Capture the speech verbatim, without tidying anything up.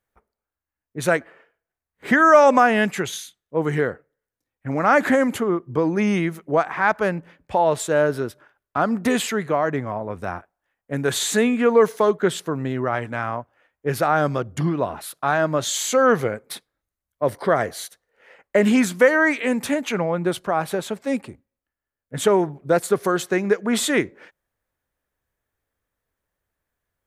It's like, here are all my interests over here. And when I came to believe, what happened, Paul says, is I'm disregarding all of that. And the singular focus for me right now is I am a doulos. I am a servant of Christ. And he's very intentional in this process of thinking. And so that's the first thing that we see.